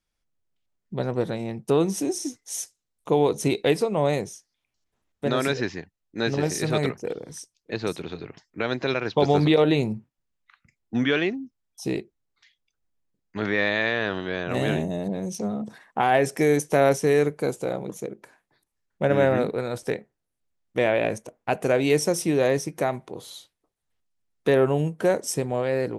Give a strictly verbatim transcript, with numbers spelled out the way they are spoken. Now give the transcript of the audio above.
Bueno, pero y entonces, como, sí, eso no es. Bueno, No, no sí, es ese. No es no ese. es Es una otro. guitarra, es, Es es otro, es otro. Realmente la como respuesta un es otra. violín. ¿Un violín? Sí. Muy bien, muy bien, un violín. Eso. Ah, es que estaba cerca, estaba muy cerca. Bueno, bueno, bueno, Ujú. bueno, usted, vea, vea esta. Atraviesa ciudades y campos, pero nunca se mueve del